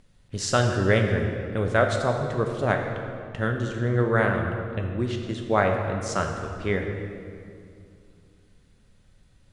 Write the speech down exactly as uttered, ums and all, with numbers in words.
His son grew angry, and without stopping to reflect, turned his ring around and wished his wife and son to appear.